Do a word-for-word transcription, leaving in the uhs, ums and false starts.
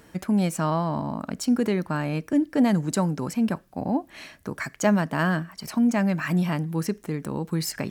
통해서 친구들과의 끈끈한 우정도 생겼고 또 각자마다 아주 성장을 많이 한 모습들도 볼 수가